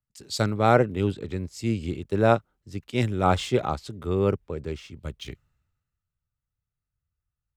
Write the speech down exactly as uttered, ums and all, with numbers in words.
Xinhua news agency یہِ اطلاع زِ کینٛہہ لاشہِ آسہٕ غٲر پٲدائشی بچہِ۔